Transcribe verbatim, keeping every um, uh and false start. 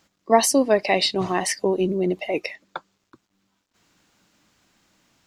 Russell Vocational High School in Winnipeg.